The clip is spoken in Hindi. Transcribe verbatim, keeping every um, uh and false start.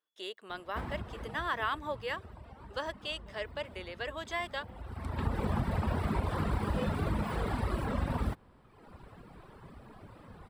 केक मंगवाकर कितना आराम हो गया। वह केक घर पर डिलीवर हो जाएगा।